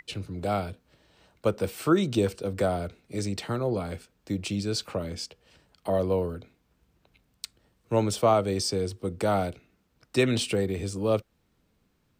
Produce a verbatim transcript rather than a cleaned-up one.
from God. But the free gift of God is eternal life through Jesus Christ, our Lord. Romans five eight says, but God demonstrated his love